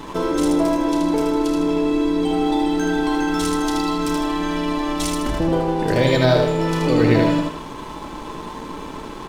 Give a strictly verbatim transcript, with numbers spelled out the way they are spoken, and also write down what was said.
You're hanging out over here.